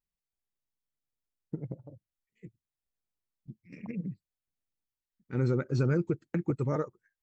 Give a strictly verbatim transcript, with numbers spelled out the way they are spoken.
انا زمان زمان كنت انا كنت بعرف